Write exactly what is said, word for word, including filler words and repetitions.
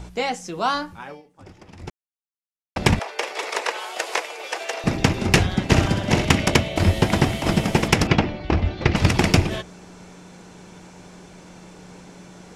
ですわ。